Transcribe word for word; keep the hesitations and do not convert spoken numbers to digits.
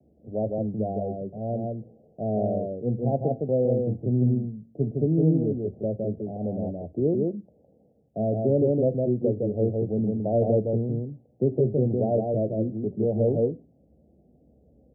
watching you guys on uh, in topic play and continuing continuing your discussions on and off the field. Uh, join us next week as your host of Women's Volleyball Team. This has been Wildcat East with your host,